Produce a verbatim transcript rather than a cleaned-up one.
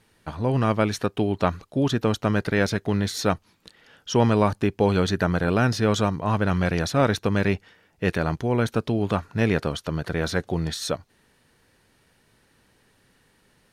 Lounaan välistä tuulta kuusitoista metriä sekunnissa. Suomenlahti, Pohjois-Itämeren länsiosa, Ahvenanmeri ja Saaristomeri, etelän puoleista tuulta neljätoista metriä sekunnissa.